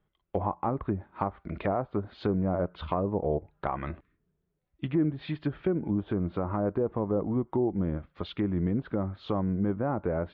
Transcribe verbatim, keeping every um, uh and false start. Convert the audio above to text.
og har aldrig haft en kæreste, selvom jeg er tredive år gammel. Igennem de sidste fem udsendelser har jeg derfor været ude at gå med forskellige mennesker, som med hver deres